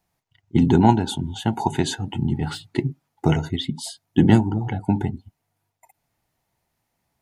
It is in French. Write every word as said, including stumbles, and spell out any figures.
Il demande à son ancien professeur d'université, Paul Régis, de bien vouloir l'accompagner.